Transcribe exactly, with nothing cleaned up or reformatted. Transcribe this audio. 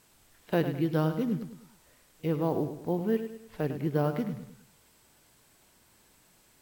Følgedagen. Jeg var oppover følgedagen.